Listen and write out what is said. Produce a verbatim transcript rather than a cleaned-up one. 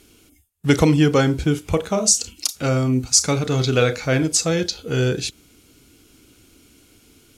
Willkommen hier beim P I F Podcast. Ähm, Pascal hatte heute leider keine Zeit. Äh, ich